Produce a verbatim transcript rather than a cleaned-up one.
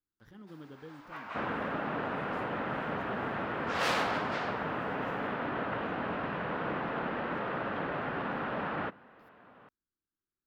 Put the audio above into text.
לכן הוא גם מדבר איתנו.